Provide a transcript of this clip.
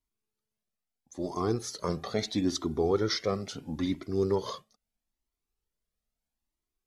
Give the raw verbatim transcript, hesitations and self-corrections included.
Wo einst ein prächtiges Gebäude stand, blieb nur noch